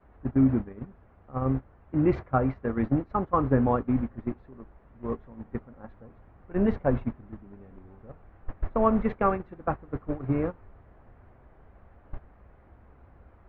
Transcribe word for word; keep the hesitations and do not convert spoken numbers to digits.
to do them in. Um, in this case, there isn't. Sometimes there might be because it sort of works on different aspects. But in this case, you can do them in any order. So I'm just going to the back of the court here.